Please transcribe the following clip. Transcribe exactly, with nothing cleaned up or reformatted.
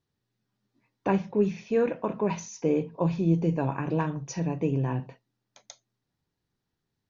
Daeth gweithiwr o'r gwesty o hyd iddo ar lawnt yr adeilad.